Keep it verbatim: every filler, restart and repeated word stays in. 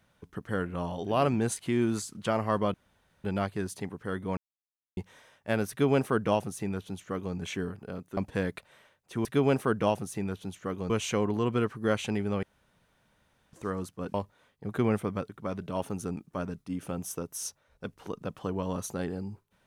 prepared at all. A lot of miscues. John Harbaugh did not get his team prepared going. And it's a good win for a Dolphins team that's been struggling this year. Uh, the pick. To, it's a good win for a Dolphins team that's been struggling. Bush showed a little bit of progression, even though he throws, but you know, good win for by, by the Dolphins and by the defense that's that pl- that play well last night and